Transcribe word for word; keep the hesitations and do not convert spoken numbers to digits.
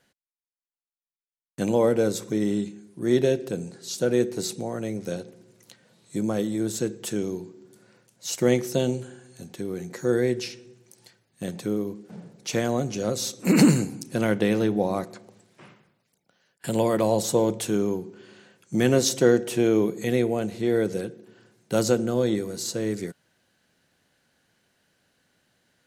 And Lord, as we read it and study it this morning, that you might use it to strengthen and to encourage and to challenge us in our daily walk. And Lord, also to minister to anyone here that doesn't know you as Savior.